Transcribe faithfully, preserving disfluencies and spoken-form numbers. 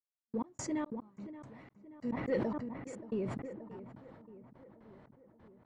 Once in a while, to visit the